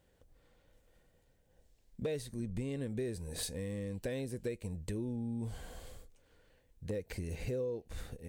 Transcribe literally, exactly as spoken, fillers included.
basically being in business and things that they can do that could help